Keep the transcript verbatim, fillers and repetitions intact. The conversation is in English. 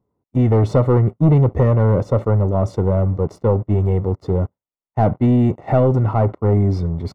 either suffering, eating a pin or suffering a loss to them, but still being able to have, be held in high praise and just